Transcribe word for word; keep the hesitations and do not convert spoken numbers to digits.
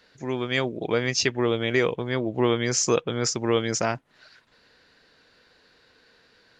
不如文明五，文明七不如文明六，文明五不如文明四，文明四不如文明三。